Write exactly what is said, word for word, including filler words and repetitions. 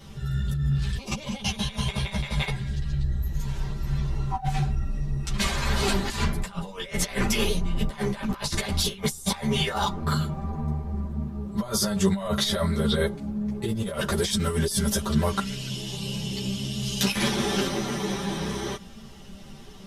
Kabul edildi. Benden başka kimsen yok. Bazen cuma akşamları en iyi arkadaşınla öylesine takılmak